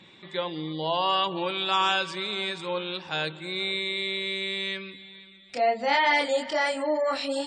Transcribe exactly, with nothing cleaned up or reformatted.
الله العزيز الحكيم. كذلك يوحي